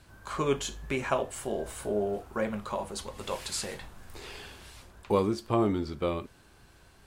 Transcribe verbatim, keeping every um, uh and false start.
could be helpful for Raymankov, is what the doctor said. Well, this poem is about